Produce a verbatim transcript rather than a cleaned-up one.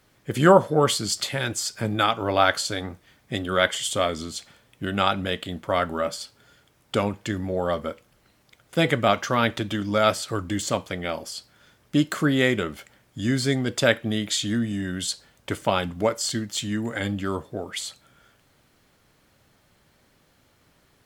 If your horse is tense and not relaxing in your exercises, you're not making progress. Don't do more of it. Think about trying to do less or do something else. Be creative, using the techniques you use to find what suits you and your horse.